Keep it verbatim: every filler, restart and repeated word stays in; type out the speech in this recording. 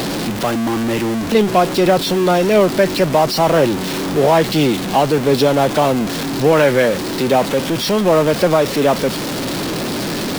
պայմաններում։ Իմ պատկերացումն այն է, որ պետք է բացառել ուղղակի ադրբեջանական որևէ տիրապետություն, որովհետև այդ տիրապետությունը